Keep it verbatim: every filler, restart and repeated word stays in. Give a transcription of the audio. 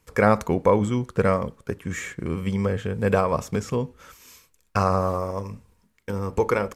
krátkou pauzu, která teď už víme, že nedává smysl. A po krátké